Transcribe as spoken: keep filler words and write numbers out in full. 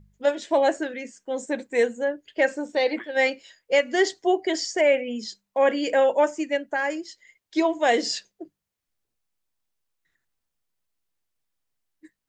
Vamos falar sobre isso com certeza, porque essa série também é das poucas séries ori- ocidentais que eu vejo.